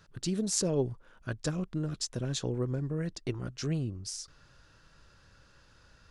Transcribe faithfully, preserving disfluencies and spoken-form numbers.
But even so, I doubt not that I shall remember it in my dreams.